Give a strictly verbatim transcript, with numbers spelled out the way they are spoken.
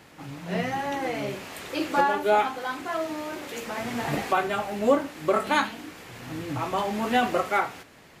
Hey, Iqbal, selamat ulang tahun. Iqbalnya nggak ada. Panjang umur, berkah. Tambah umurnya berkah.